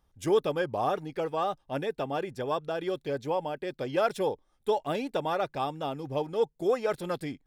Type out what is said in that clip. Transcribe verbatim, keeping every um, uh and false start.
જો તમે બહાર નીકળવા અને તમારી જવાબદારીઓ ત્યજવા માટે તૈયાર છો, તો અહીં તમારા કામના અનુભવનો કોઈ અર્થ નથી.